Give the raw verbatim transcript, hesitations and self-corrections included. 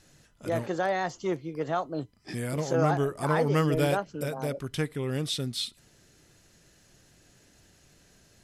Yeah, because I, I asked you if you could help me. Yeah, I don't so remember. I, I don't I remember that that, that particular instance.